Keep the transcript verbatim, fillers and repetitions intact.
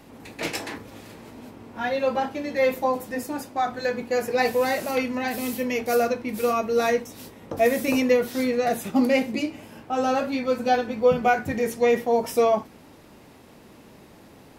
And you know, back in the day, folks, this was popular because, like right now, even right now in Jamaica, a lot of people don't have lights, everything in their freezer. So maybe a lot of people's gonna be going back to this way, folks. So